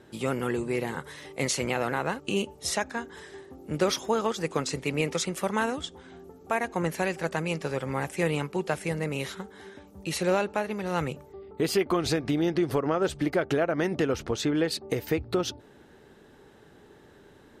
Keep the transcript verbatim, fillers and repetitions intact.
Yo no le hubiera enseñado nada y saca dos juegos de consentimientos informados para comenzar el tratamiento de hormonación y amputación de mi hija y se lo da al padre y me lo da a mí. Ese consentimiento informado explica claramente los posibles efectos